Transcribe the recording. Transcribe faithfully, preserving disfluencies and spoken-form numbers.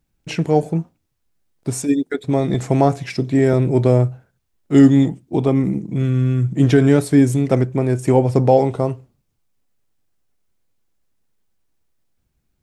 Menschen brauchen. Deswegen könnte man Informatik studieren oder irgend oder mm, Ingenieurswesen, damit man jetzt die Roboter bauen kann.